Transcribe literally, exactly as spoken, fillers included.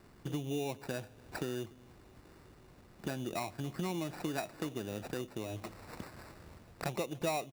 the water to blend it off, and you can almost see that figure there straight away. I've got the dark